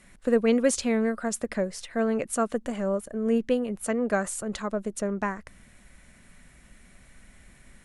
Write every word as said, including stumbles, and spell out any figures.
for the wind was tearing across the coast, hurling itself at the hills and leaping in sudden gusts on top of its own back.